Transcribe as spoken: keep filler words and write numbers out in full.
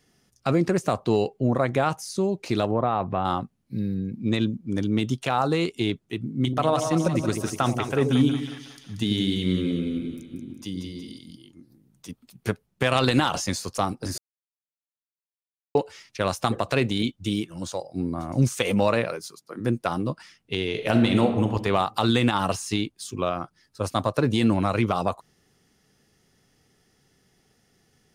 avevo intervistato un ragazzo che lavorava mh, nel, nel medicale e, e mi parlava sempre di queste stampe tre D di, di, di, per, per allenarsi in sostanza. C'è la stampa tre D di, non lo so, un, un femore, adesso sto inventando, e, e almeno uno poteva allenarsi sulla, sulla stampa tre D e non arrivava.